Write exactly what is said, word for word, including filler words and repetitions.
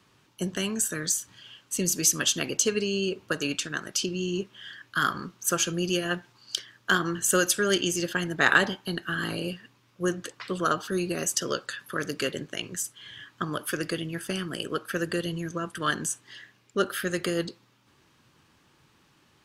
in things. There's seems to be so much negativity, whether you turn on the T V, um, social media. Um, so it's really easy to find the bad, and I would love for you guys to look for the good in things. Um, look for the good in your family. Look for the good in your loved ones. Look for the good